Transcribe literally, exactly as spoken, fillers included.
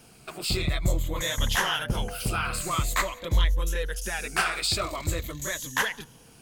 Shit that most will never try to go. Slide, that's why I spark the mic with lyrics that ignite a show. I'm living resurrected.